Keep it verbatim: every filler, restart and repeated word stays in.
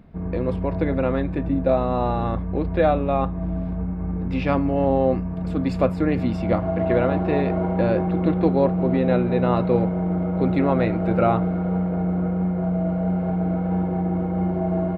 È uno sport che veramente ti dà, oltre alla, diciamo, soddisfazione fisica, perché veramente eh, tutto il tuo corpo viene allenato continuamente tra